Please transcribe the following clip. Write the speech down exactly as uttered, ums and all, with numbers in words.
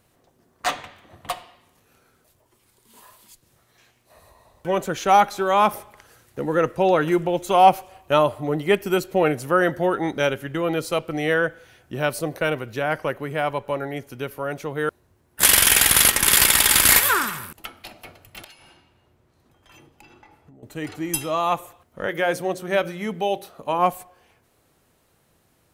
Once our shocks are off, then we're going to pull our U-bolts off. Now, when you get to this point, it's very important that if you're doing this up in the air, you have some kind of a jack like we have up underneath the differential here. We'll take these off. All right, guys, once we have the U-bolt off,